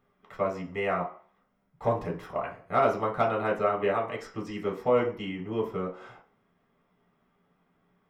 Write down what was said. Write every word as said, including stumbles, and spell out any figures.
quasi mehr Content frei. Ja, also man kann dann halt sagen, wir haben exklusive Folgen, die nur für